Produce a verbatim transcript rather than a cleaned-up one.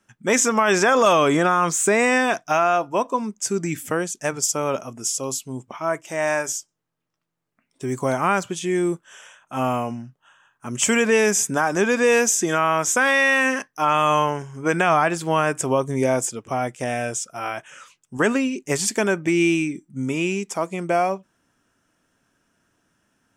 Mason Margello, you know what I'm saying? Uh, welcome to the first episode of the So Smooth podcast. To be quite honest with you, um, I'm true to this, not new to this, you know what I'm saying? Um, but no, I just wanted to welcome you guys to the podcast. Uh, really, it's just going to be me talking about